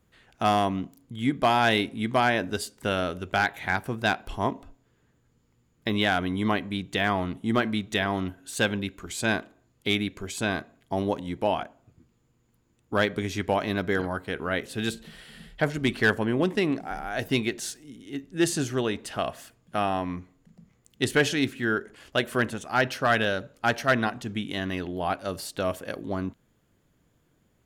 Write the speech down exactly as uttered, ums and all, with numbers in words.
Um, you buy you buy the the the back half of that pump, and yeah, I mean you might be down you might be down seventy percent, eighty percent on what you bought, right? Because you bought in a bear market, right? So just have to be careful. I mean, one thing I think it's it, this is really tough, um, especially if you're like, for instance, I try to I try not to be in a lot of stuff at one.